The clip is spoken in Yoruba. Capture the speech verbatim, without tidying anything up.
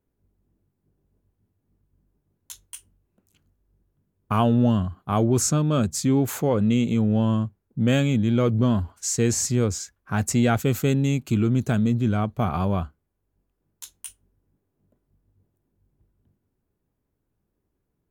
Àwọn àwọsánmọ̀ tí ó fọ́ ní ìwọ̀n mẹ́rìnlélọ́gbọ̀n Celsius àti afẹ́fẹ́ ní kìlómítà méjìlá per hour.